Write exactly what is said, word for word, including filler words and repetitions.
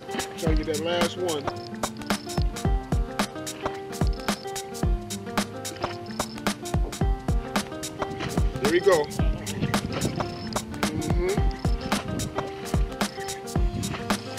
Try to get that last one. There we go. Mm-hmm.